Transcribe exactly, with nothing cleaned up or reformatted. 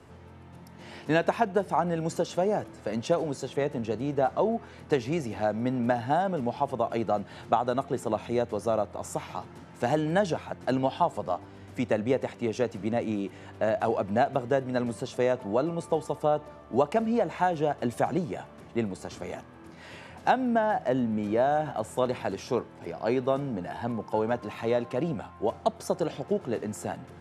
لنتحدث عن المستشفيات، فإنشاء مستشفيات جديدة أو تجهيزها من مهام المحافظة أيضا بعد نقل صلاحيات وزارة الصحة. فهل نجحت المحافظة في تلبية احتياجات بناء أو أبناء بغداد من المستشفيات والمستوصفات؟ وكم هي الحاجة الفعلية للمستشفيات؟ أما المياه الصالحة للشرب هي أيضا من أهم مقومات الحياة الكريمة وأبسط الحقوق للإنسان،